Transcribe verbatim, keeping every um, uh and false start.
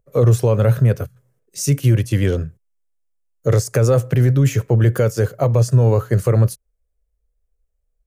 Руслан Рахметов, Security Vision. Рассказав в предыдущих публикациях об основах информационной